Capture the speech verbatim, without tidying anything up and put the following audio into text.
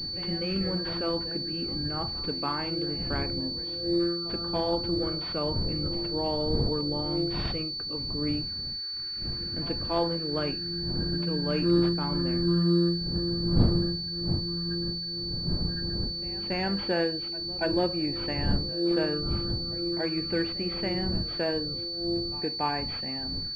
To name oneself could be enough to bind the fragments, to call to oneself in the thrall or long sink of grief, and to call in light until light is found there. Sam says, I love you, Sam, says, are you thirsty, Sam, says, goodbye, Sam.